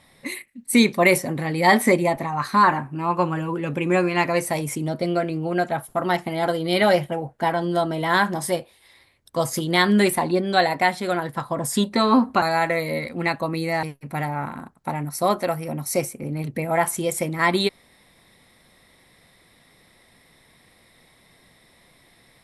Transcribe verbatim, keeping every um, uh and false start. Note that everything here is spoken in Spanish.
Sí, por eso, en realidad sería trabajar, ¿no? Como lo, lo primero que viene a la cabeza y si no tengo ninguna otra forma de generar dinero es rebuscándomelas, no sé, cocinando y saliendo a la calle con alfajorcitos, pagar eh, una comida para, para nosotros, digo, no sé, si en el peor así escenario.